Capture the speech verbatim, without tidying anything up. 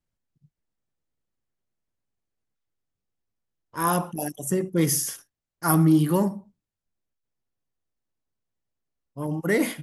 Ah, parce, pues, amigo, hombre.